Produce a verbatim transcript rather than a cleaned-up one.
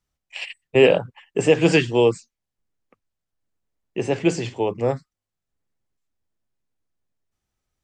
Ja, ist ja Flüssigbrot. Ist ja Flüssigbrot, ne?